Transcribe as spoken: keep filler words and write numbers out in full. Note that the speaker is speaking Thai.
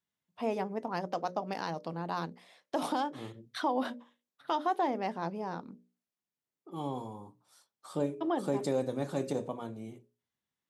พยายามไม่ต้องอาย แต่ว่าต้องไม่อายหรอก ต้องหน้าด้าน แต่ว่า อือฮึ เขา เขาเข้าใจไหมคะพี่อาร์ม? อ้อ เคย ก็เหมือเนคยแบบ เจอ แต่ไม่เคยเจอประมาณนี้